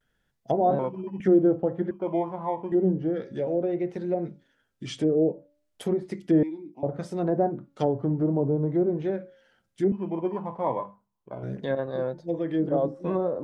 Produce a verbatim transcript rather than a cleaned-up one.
Ama Evet. Anadolu'daki köyde fakirlikte boğuşan halkı görünce ya oraya getirilen işte o turistik değerin arkasına neden kalkındırmadığını görünce diyorum ki burada bir hata var. Yani Yani çok evet. fazla Ya gezmemiz aslında